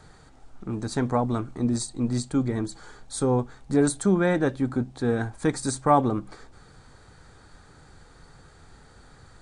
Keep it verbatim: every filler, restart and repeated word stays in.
the same problem in this in these two games. So there's two ways that you could uh, fix this problem.